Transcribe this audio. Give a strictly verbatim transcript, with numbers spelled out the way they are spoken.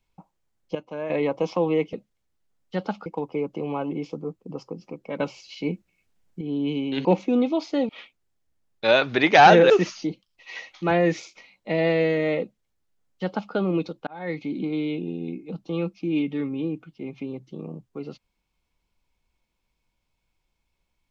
Já até, já até salvei aqui. Já até coloquei, eu tenho uma lista do- das coisas que eu quero assistir. E Uhum. confio em você Ah, pra eu obrigado. assistir. Mas é, já tá ficando muito tarde e eu tenho que dormir, porque, enfim, eu tenho coisas